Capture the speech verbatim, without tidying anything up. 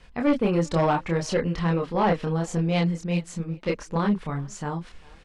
Everything is dull after a certain time of life unless a man has made some fixed line for himself.